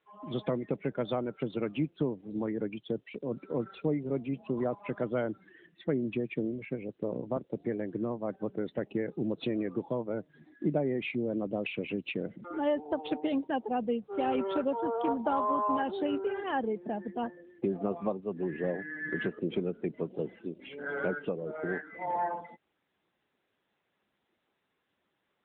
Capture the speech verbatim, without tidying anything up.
zostało mi to przekazane przez rodziców, moi rodzice od, od swoich rodziców, ja przekazałem swoim dzieciom i myślę, że to warto pielęgnować, bo to jest takie umocnienie duchowe i daje siłę na dalsze życie. No jest to przepiękna tradycja i przede wszystkim dowód naszej wiary, prawda? Jest nas bardzo dużo, uczestniczymy w tej procesji, tak co roku.